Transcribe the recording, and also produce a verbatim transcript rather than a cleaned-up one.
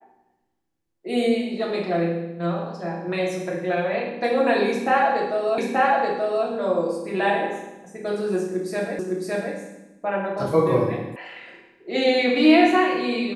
Y yo me clavé, ¿no? O sea, me super clavé. Tengo una lista de todo, lista de todos los pilares, así con sus descripciones, descripciones, para no ¿A poco? confundirme. Y vi esa y